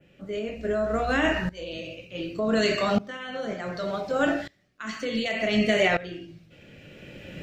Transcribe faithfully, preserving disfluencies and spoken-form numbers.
de prórroga del cobro de contado del automotor hasta el día treinta de abril.